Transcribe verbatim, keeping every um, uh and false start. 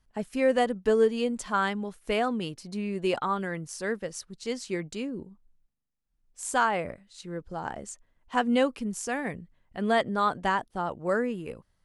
I fear that ability and time will fail me to do you the honor and service which is your due." "Sire," she replies, "have no concern, and let not that thought worry you.